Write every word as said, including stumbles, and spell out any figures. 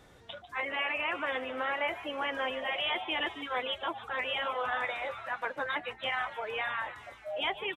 Albergues para animales, sí, bueno, ayudaría así a los animalitos, buscaría hogares, a personas que quieran apoyar. Y así